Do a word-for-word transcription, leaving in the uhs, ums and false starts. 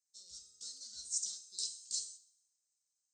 When the health stopped, click, click.